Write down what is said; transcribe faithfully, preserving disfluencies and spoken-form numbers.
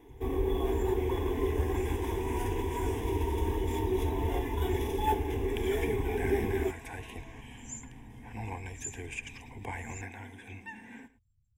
Taking, and all I need to do is just drop a bait on there now and